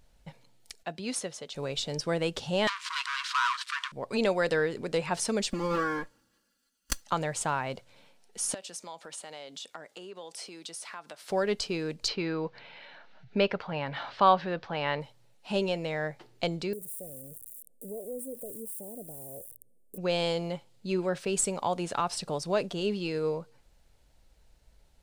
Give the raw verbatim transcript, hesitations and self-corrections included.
abusive situations where they can, you know, where they're where they have so much more on their side, such a small percentage are able to just have the fortitude to make a plan, follow through the plan, hang in there, and do the thing. What was it that you thought about when you were facing all these obstacles? What gave you